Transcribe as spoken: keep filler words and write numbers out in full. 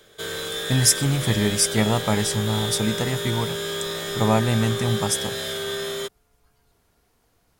En la esquina inferior izquierda aparece una solitaria figura, probablemente un pastor.